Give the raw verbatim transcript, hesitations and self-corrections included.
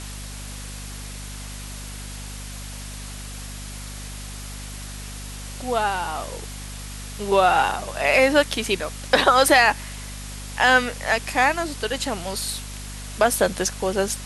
Wow. Wow. Eso aquí sí no. O sea, am, acá nosotros le echamos bastantes cosas